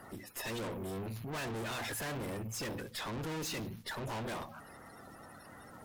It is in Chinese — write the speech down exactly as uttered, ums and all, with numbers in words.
曾有明万历二十三年建的常州县城隍庙。